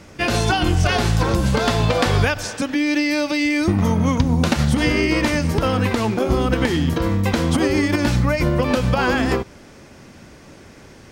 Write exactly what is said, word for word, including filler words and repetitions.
That's the beauty of you. Sweet as honey from the honeybee. Sweet as grape from the vine.